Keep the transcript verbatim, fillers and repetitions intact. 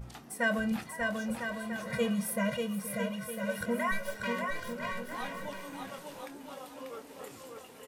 سبانی سبانی سبانی خیلی سر خیلی سر خونه خونه